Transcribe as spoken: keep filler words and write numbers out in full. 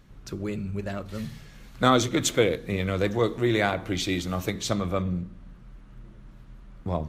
to win without them? No, it's a good spirit. You know, they've worked really hard pre-season. I think some of them, well,